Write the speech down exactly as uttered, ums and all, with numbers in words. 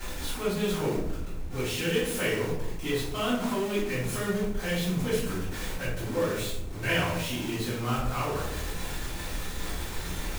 This was his hope. But should it fail, his unholy and fervent passion whispered, at the worst, now she is in my power.